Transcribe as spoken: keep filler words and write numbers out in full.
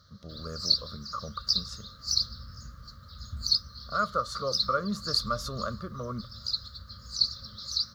level of incompetency. After Scott Brown's dismissal and put my own